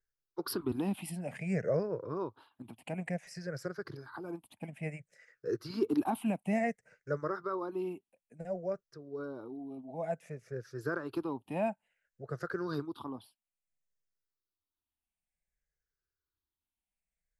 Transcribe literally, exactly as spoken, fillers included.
اقسم بالله في سيزون اخير، اه اه. انت بتتكلم كده في سيزون، اصل انا فاكر الحلقه اللي انت بتتكلم فيها دي، دي القفله بتاعت لما راح بقى وقال ايه، نوت و- و- وهو قاعد في في في زرع كده وبتاع، وكان فاكر ان هو هيموت خلاص.